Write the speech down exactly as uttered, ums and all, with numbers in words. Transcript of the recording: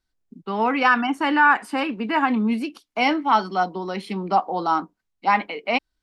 Doğru, yani mesela şey, bir de hani müzik en fazla dolaşımda olan, yani en